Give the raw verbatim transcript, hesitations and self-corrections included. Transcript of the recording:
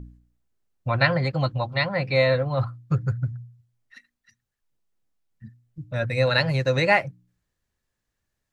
Màu nắng là chỉ có mực một nắng này kia đúng không? Ờ, tự nhiên màu nắng hình như tôi biết ấy.